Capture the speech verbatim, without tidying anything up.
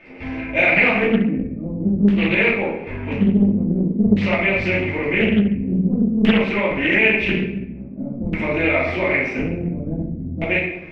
É realmente um problema, o pensamento sempre por mim, o seu ambiente, fazer a sua receita também.